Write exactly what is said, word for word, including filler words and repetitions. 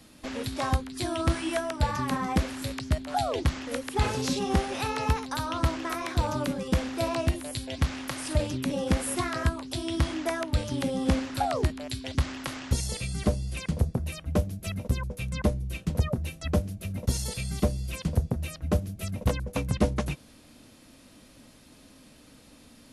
Talk to your eyes, reflection and all my holy days, sleeping sound in the wind.